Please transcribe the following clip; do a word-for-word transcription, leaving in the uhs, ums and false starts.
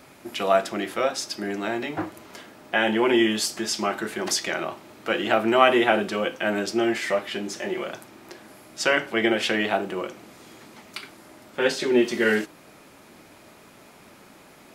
July twenty-first, moon landing, and you want to use this microfilm scanner, but you have no idea how to do it and there's no instructions anywhere. So we're going to show you how to do it. First, you will need to go